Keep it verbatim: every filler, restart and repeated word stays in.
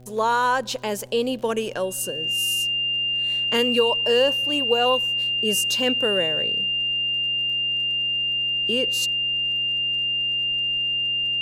large as anybody else's, and your earthly wealth is temporary. It